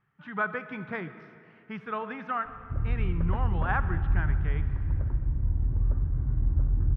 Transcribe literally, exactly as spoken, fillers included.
by baking cakes. He said, oh, these aren't any normal average kind of cake.